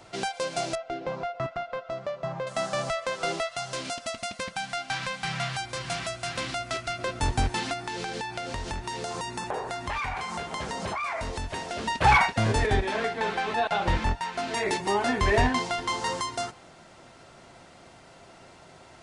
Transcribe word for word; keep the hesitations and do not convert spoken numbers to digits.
Hey, come on in, man.